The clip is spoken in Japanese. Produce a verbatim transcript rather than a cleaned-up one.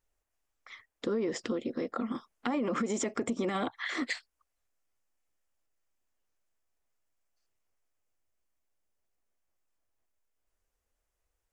どういうストーリーがいいかな。愛の不時着的な。